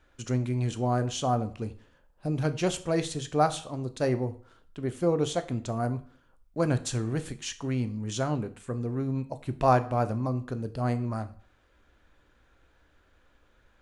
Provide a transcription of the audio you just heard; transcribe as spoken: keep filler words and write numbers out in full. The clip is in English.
was drinking his wine silently, and had just placed his glass on the table to be filled a second time, when a terrific scream resounded from the room occupied by the monk and the dying man.